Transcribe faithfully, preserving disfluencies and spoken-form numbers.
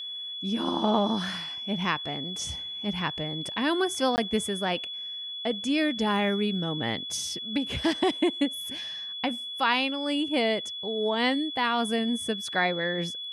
Y'all, it happened. It happened. I almost feel like this is like a Dear Diary moment because I finally hit one thousand subscribers